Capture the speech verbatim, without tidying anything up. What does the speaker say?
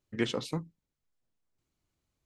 الجيش اصلا.